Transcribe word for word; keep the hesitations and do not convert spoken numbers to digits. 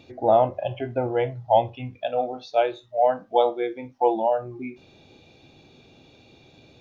The clown entered the ring, honking an oversized horn while waving forlornly.